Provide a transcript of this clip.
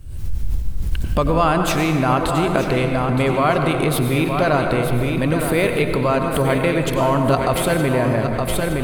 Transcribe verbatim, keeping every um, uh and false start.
ਭਗਵਾਨ ਸ਼੍ਰੀ ਨਾਥ ਜੀ ਅਤੇ ਮੇਵਾੜ ਦੀ ਇਸ ਵੀਰ ਧਰਾ 'ਤੇ ਮੈਨੂੰ ਫਿਰ ਇੱਕ ਵਾਰ ਤੁਹਾਡੇ ਵਿੱਚ ਆਉਣ ਦਾ ਅਵਸਰ ਮਿਲਿਆ ਹੈ ਅਵਸਰ